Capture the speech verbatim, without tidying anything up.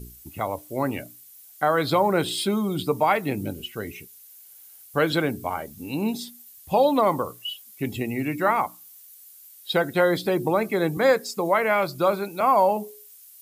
In California, Arizona sues the Biden administration. President Biden's poll numbers continue to drop. Secretary of State Blinken admits the White House doesn't know